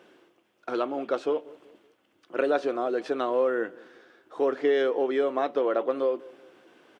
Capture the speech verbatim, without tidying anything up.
Hablamos de un caso relacionado al ex senador Jorge Oviedo Mato, ¿verdad? Cuando